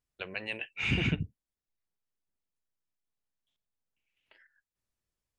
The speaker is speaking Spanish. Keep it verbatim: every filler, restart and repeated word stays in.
La mañana.